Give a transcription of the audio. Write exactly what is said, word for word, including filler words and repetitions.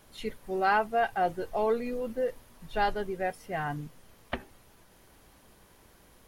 Circolava ad Hollywood già da diversi anni.